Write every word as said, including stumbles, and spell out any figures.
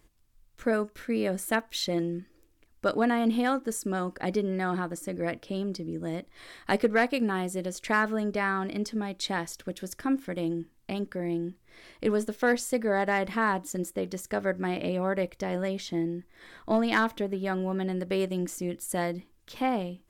proprioception. But when I inhaled the smoke, I didn't know how the cigarette came to be lit. I could recognize it as traveling down into my chest, which was comforting, anchoring. It was the first cigarette I'd had since they discovered my aortic dilation. Only after the young woman in the bathing suit said, "Kay,"